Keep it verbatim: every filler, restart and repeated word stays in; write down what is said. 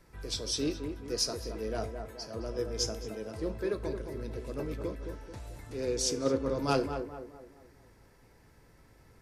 Eso sí, desacelerar. Se habla de desaceleración, pero con crecimiento económico. Eh, si no recuerdo mal,